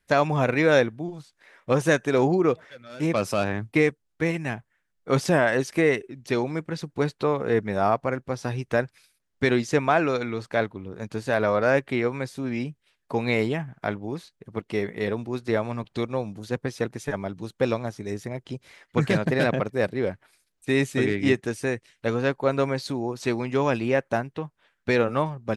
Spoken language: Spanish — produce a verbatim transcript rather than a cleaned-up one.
estábamos arriba del bus. O sea, te lo juro, Que no del qué, pasaje. qué pena. O sea, es que según mi presupuesto eh, me daba para el pasaje y tal, pero hice mal lo- los cálculos. Entonces, a la hora de que yo me subí con ella al bus, eh, porque era un bus, digamos, nocturno, un bus especial que se llama el bus pelón, así le dicen aquí, porque no tiene la parte de arriba. Sí, Ok, sí, y ok. entonces la cosa es que cuando me subo, según yo valía tanto, pero no,